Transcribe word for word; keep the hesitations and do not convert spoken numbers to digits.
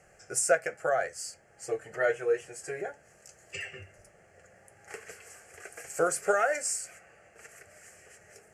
the second prize. So congratulations to you. First prize,